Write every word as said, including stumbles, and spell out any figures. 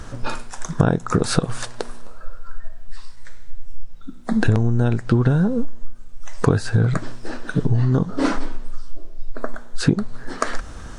Microsoft. De una altura puede ser uno, sí,